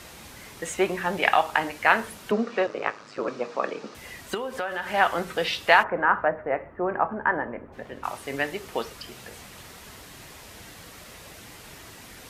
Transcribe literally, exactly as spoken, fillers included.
Deswegen haben wir auch eine ganz dunkle Reaktion hier vorliegen. So soll nachher unsere Stärke-Nachweisreaktion auch in anderen Lebensmitteln aussehen, wenn sie positiv ist.